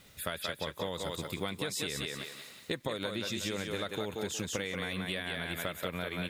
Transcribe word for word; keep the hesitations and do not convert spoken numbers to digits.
faccia qualcosa tutti quanti assieme, e poi la decisione della Corte Suprema indiana di far tornare in